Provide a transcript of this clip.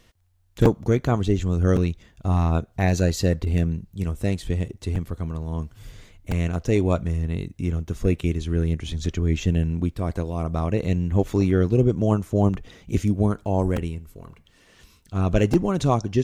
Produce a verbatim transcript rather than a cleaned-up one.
So great conversation with Hurley. Uh, as I said to him, you know, thanks for hi- to him for coming along. And I'll tell you what, man, it, you know, Deflategate is a really interesting situation, and we talked a lot about it, and hopefully you're a little bit more informed if you weren't already informed. Uh, but I did want to talk just